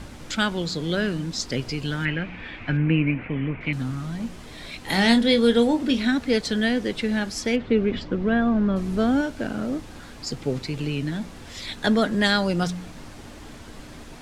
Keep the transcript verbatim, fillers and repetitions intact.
Travels alone, stated Lila, a meaningful look in her eye. And we would all be happier to know that you have safely reached the realm of Virgo, supported Lena. But now we must